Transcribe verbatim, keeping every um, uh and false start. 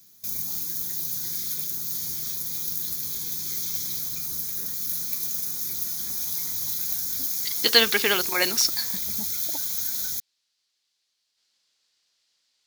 Yo también prefiero los morenos.